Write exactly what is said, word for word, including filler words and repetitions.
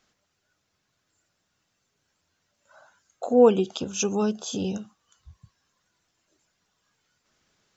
колики в животе